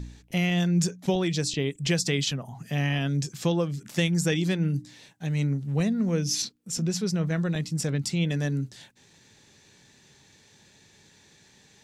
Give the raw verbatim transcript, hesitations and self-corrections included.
and fully gesta- gestational and full of things that even, I mean, when was, so this was November nineteen seventeen, and then